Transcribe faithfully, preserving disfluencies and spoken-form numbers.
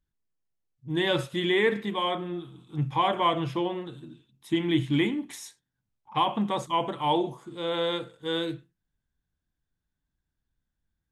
Nee, also die Lehrer, die waren, ein paar waren schon ziemlich links, haben das aber auch äh, äh,